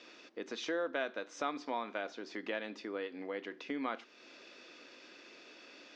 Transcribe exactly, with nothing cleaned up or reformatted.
It's a sure bet that some small investors who get in too late and wager too much